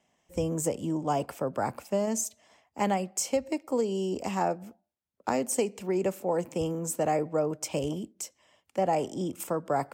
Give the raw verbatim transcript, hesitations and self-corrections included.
things that you like for breakfast. And I typically have, I'd say three to four things that I rotate that I eat for breakfast.